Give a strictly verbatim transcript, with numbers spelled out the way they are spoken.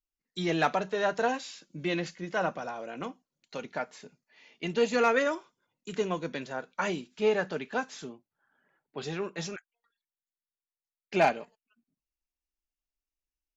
y en la parte de atrás viene escrita la palabra, ¿no? Torikatsu. Y entonces yo la veo y tengo que pensar, ay, ¿qué era Torikatsu? Pues es un, es un, claro,